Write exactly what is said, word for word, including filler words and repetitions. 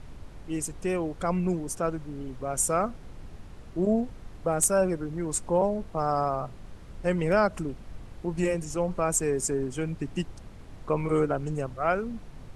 Et c'était au Camp Nou, au stade de Barça, où Barça est revenu au score par un miracle, ou bien disons par ces, ces jeunes pépites comme euh, Lamine Yamal,